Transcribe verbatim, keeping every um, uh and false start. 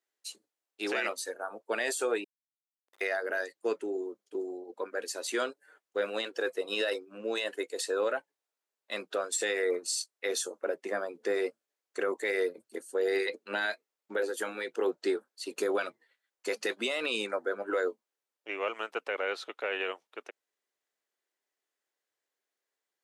Y sí. Bueno, cerramos con eso y te agradezco tu, tu conversación. Fue muy entretenida y muy enriquecedora. Entonces, eso, prácticamente creo que, que fue una conversación muy productiva. Así que bueno, que estés bien y nos vemos luego. Igualmente te agradezco, caballero. Que te